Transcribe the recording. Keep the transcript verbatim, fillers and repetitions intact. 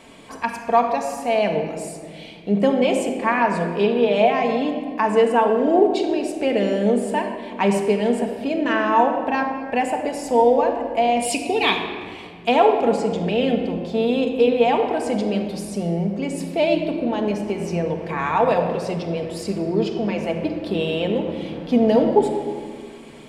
as próprias células. Então, nesse caso, ele é aí, às vezes, a última esperança, a esperança final para essa pessoa é, se curar. É um procedimento que ele é um procedimento simples, feito com uma anestesia local, é um procedimento cirúrgico, mas é pequeno, que não costuma